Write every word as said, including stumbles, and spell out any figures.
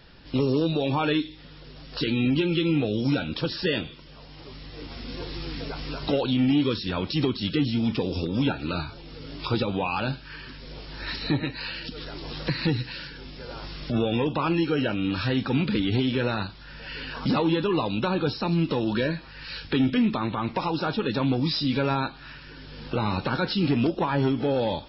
我望下你，靜英英冇人出聲。郭燕呢個時候知道自己要做好人啦，佢就話咧：黃老闆呢個人係咁脾氣噶啦，有嘢都留唔得喺個心度嘅，乒乒乓乓爆晒出嚟就冇事噶啦。嗱，大家千祈唔好怪佢噃。